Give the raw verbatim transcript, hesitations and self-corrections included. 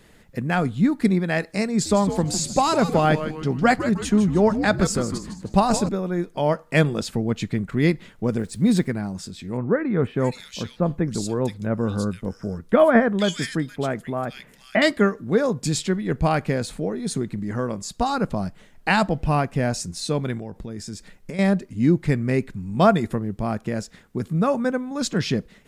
And now you can even add any song from Spotify directly to your episodes. The possibilities are endless for what you can create, whether it's music analysis, your own radio show, or something the world's never heard before. Go ahead and let the freak flag fly. Anchor will distribute your podcast for you so it can be heard on Spotify, Apple Podcasts, and so many more places. And you can make money from your podcast with no minimum listenership.